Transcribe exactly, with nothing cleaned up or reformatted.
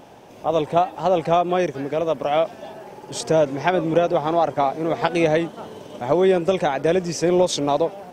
hadalka hadalka maayirka magaalada Burco Ustaad Maxamed Muraad waxaan u arkaa inuu xaq yahay waxa weeyaan dalka cadaaladiisa in loo sinaado